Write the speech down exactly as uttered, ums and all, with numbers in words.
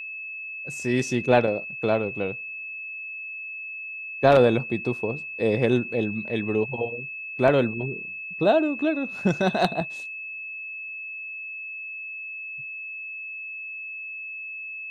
Sí, sí, claro, claro, claro. Claro, de los pitufos. Es el, el, el brujo. Claro, el brujo. Claro, claro.